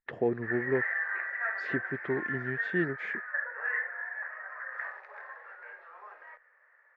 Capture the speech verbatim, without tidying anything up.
trois nouveaux blocs. Ce qui est plutôt inutile.